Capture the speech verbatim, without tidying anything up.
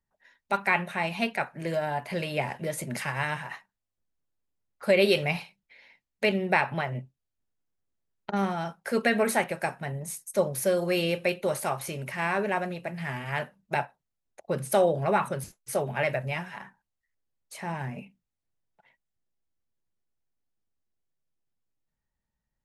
ประกันภัยให้กับเรือทะเลอะเรือสินค้าอะค่ะเคยได้ยินไหมเป็นแบบเหมือนเอ่อคือเป็นบริษัทเกี่ยวกับเหมือนส่งเซอร์เวย์ไปตรวจสอบสินค้าเวลามันมีปัญหาแบบขนส่งระหว่างขนส่งอะไรแบบเนี้ยค่ะใช่